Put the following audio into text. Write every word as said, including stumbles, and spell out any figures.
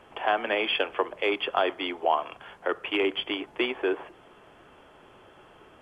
contamination from H I V one. Her PhD thesis